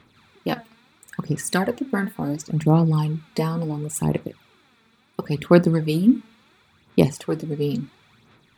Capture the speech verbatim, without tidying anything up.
Yep. Okay, start at the burnt forest and draw a line down along the side of it. Okay, toward the ravine? Yes, toward the ravine.